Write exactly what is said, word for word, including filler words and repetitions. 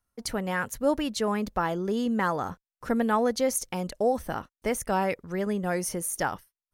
to announce we'll be joined by Lee Meller, criminologist and author. This guy really knows his stuff.